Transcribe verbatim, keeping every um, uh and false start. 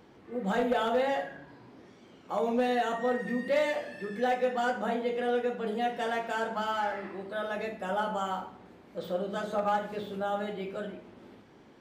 वो भाई आवे और में अपन जुटे जुटला के बाद भाई जरा लगे बढ़िया कलाकार बा ओकरा लगे कला बा तो श्रोता समाज के सुनावे जेकर